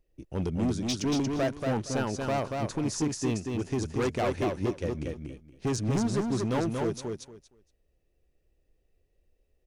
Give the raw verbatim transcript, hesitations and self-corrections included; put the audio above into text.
on the music streaming platform SoundCloud in twenty sixteen with his breakout hit Look At Me. His music was known for its